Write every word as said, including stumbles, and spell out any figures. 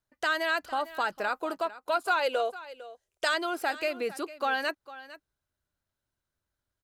तांदळांत हो फातरा कुडको कसो आयलो? तांदूळ सारके वेंचूंक कळना